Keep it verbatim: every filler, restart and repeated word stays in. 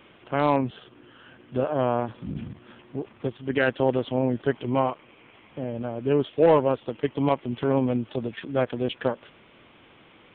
pounds. The uh, that's what the guy told us when we picked him up. And uh, there was four of us that picked him up and threw him into the tr back of this truck.